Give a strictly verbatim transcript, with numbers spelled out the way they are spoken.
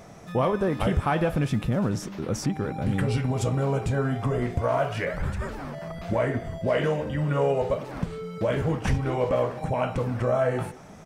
Why would they keep I, high-definition cameras a secret? I because mean, it was a military-grade project. Why? Why don't you know about? Why don't you know about quantum drive?